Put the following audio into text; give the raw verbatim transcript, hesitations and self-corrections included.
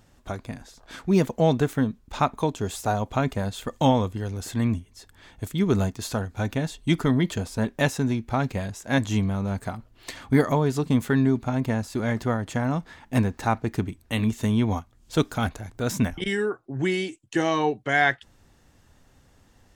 Podcast. We have all different pop culture style podcasts for all of your listening needs. If you would like to start a podcast, you can reach us at s n d podcast at gmail dot com. We are always looking for new podcasts to add to our channel, and the topic could be anything you want. So contact us now. Here we go back.